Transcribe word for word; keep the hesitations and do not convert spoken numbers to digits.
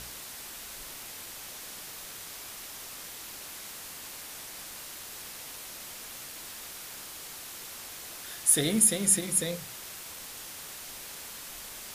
Sim, sim, sim, sim.